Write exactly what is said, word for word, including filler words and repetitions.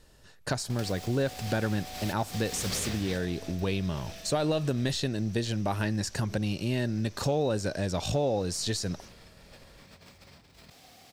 customers like Lyft, Betterment, and Alphabet subsidiary Waymo. So I love the mission and vision behind this company, and Nicole as a, as a whole is just an